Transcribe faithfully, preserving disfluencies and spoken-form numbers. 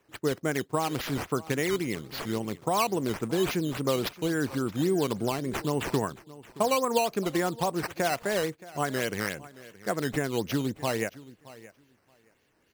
with many promises for Canadians. The only problem is the vision's about as clear as your view in a blinding snowstorm. Hello and welcome to the Unpublished Cafe. I'm Ed Hand. Governor General Julie Payette.